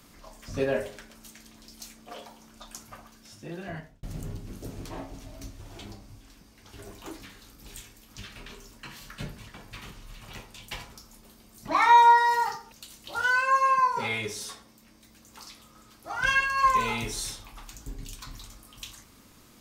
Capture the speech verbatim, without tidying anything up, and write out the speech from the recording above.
Stay there. Stay there. Ace. Ace.